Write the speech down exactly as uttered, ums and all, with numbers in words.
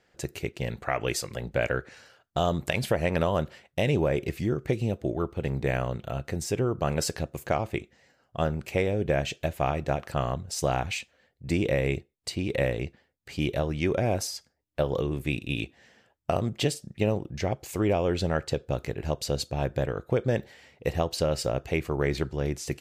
to kick in probably something better. Um, thanks for hanging on. Anyway, if you're picking up what we're putting down, uh, consider buying us a cup of coffee on ko-fi.com slash D-A-T-A-P-L-U-S L-O-V-E. Um, just, you know, drop three dollars in our tip bucket. It helps us buy better equipment. It helps us uh, pay for razor blades to